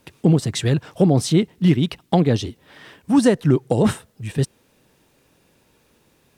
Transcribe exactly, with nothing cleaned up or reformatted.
homosexuel, romancier, lyrique, engagé. Vous êtes le off du festival.